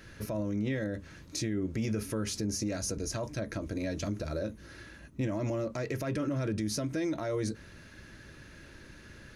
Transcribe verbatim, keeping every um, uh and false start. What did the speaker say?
The following year, to be the first in C S at this health tech company, I jumped at it. You know, I'm one of, I, if I don't know how to do something, I always